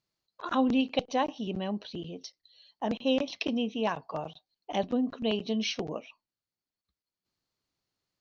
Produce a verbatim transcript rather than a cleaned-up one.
Awn ni gyda hi mewn pryd, ymhell cyn iddi agor, er mwyn gwneud yn siŵr.